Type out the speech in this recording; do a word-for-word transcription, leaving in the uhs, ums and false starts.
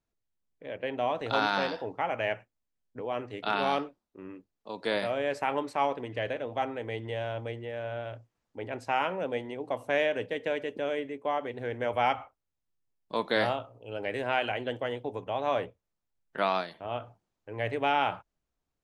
Ở trên đó thì homestay nó À, cũng khá là đẹp, đồ ăn thì cũng à, ngon. Ừ. ok. Rồi sáng hôm sau thì mình chạy tới Đồng Văn này, mình à, mình à, mình ăn sáng rồi mình uống cà phê rồi chơi chơi chơi chơi đi qua biển Huyền Mèo Vạc. Ok. Đó là ngày thứ hai, là anh loanh quanh những khu vực đó thôi. Rồi. Đó. Ngày thứ ba